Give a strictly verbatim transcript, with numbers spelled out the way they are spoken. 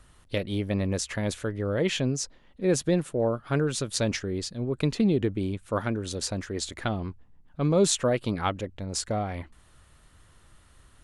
Yet even in its transfigurations, it has been for hundreds of centuries and will continue to be for hundreds of centuries to come, a most striking object in the sky.